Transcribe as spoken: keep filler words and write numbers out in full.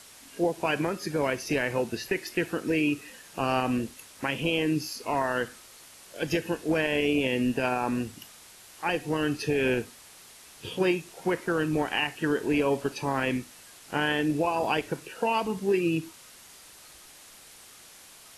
four or five months ago, I see I hold the sticks differently. Um, my hands are a different way, and um, I've learned to play quicker and more accurately over time. And while I could probably